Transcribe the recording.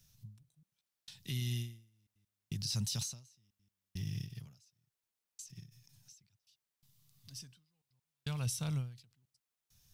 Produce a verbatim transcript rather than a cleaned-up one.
beaucoup. Et, et de sentir ça, c'est, et voilà, c'est, c'est, c'est gratifiant. Et c'est toujours d'ailleurs la salle avec la plus